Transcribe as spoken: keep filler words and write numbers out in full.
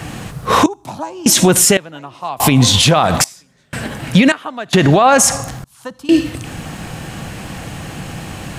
Who plays with seven and a half inch jugs? You know how much it was? thirty.